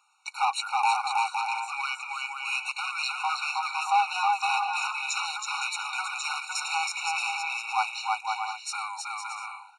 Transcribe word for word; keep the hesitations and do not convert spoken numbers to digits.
The cops are coming.